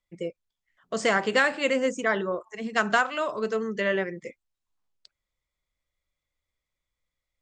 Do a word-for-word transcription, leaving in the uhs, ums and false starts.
mente. O sea, que cada vez que querés decir algo, tenés que cantarlo o que todo el mundo te lea la mente.